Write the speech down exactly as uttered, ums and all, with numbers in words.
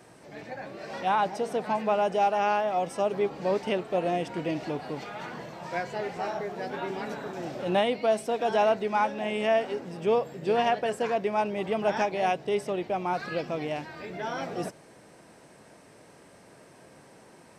यहाँ अच्छे से फॉर्म भरा जा रहा है और सर भी बहुत हेल्प कर रहे हैं स्टूडेंट लोग को। पैसा ज़्यादा डिमांड नहीं, नहीं पैसे का ज़्यादा डिमांड नहीं है, जो जो है पैसे का डिमांड मीडियम रखा गया है, तेईस सौ रुपया मात्र रखा गया है।